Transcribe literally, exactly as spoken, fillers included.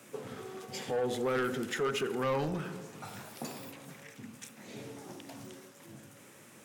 Paul's letter to the church at Rome.